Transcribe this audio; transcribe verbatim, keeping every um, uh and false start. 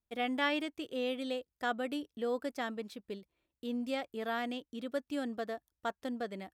രണ്ടായിരത്തിഏഴിലെ കബഡി ലോക ചാമ്പ്യൻഷിപ്പിൽ ഇന്ത്യ ഇറാനെ ഇരുപത്തിഒൻപത്, പത്തൊൻപതിന്